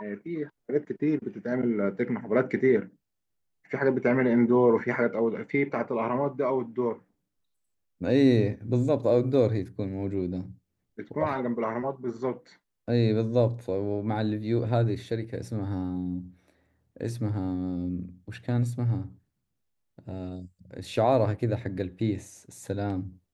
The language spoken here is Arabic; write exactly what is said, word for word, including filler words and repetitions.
آه، في حاجات كتير بتتعمل تكنو، حفلات كتير. في حاجات بتتعمل اندور، وفي حاجات أو في بتاعة الأهرامات دي أو الدور. اي بالضبط، او الدور هي تكون موجودة. بتكون على جنب الأهرامات بالظبط. اي بالضبط، ومع الفيو هذه الشركة اسمها اسمها وش كان اسمها؟ آه شعارها كذا حق البيس، السلام.